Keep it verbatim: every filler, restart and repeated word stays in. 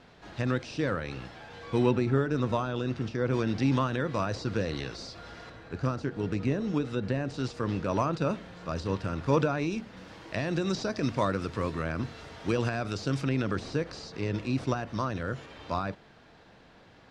Henrik Schering, who will be heard in the violin concerto in D minor by Sibelius. The concert will begin with the dances from Galanta by Zoltan Kodály, and in the second part of the program, we'll have the Symphony number six in E-flat minor by